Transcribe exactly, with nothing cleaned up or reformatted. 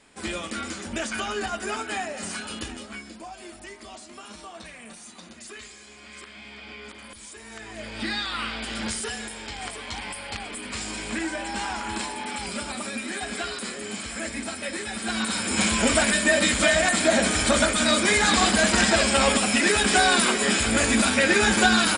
¡De estos ladrones! ¡Políticos mamones! ¡Sí! ¡Sí! ¡Yeah! ¡Sí! ¡Libertad! ¡La paz y libertad! ¡Recita de libertad! ¡Una gente diferente! ¡Sos hermanos, digamos, de frente! ¡La paz y libertad! ¡Recita de libertad!